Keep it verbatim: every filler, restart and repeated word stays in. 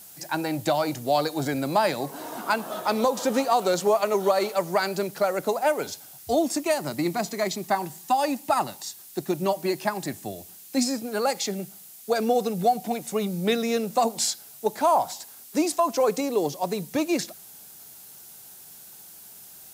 and then died while it was in the mail, and, and most of the others were an array of random clerical errors. Altogether, the investigation found five ballots that could not be accounted for. This is an election where more than one point three million votes were cast. These voter I D laws are the biggest